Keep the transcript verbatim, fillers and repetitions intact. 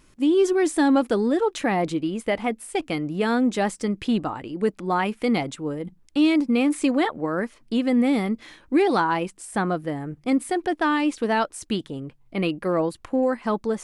These were some of the little tragedies that had sickened young Justin Peabody with life in Edgewood, and Nancy Wentworth, even then, realized some of them and sympathized without speaking in a girl's poor, helpless